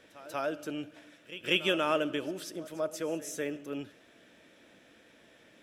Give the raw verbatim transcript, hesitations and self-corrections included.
regionalen Berufsinformationszentren